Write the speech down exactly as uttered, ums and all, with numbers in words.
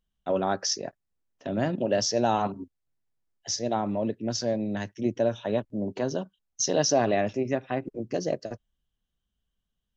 او العكس يعني. تمام. والاسئله عامه، اسئله عامه اقول لك مثلا هات لي ثلاث حاجات من كذا، اسئله سهله يعني، هات لي ثلاث حاجات من كذا،